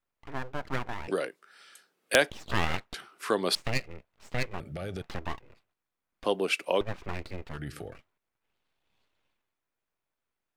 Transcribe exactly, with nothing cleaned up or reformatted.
Right. Extract from a statement, statement by the Tibetan, published August nineteen thirty-four.